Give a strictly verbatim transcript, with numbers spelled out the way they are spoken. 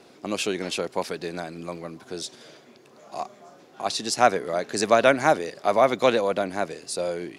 I'm not sure you're going to show a profit doing that in the long run, because I, I should just have it, right? Because if I don't have it, I've either got it or I don't have it. So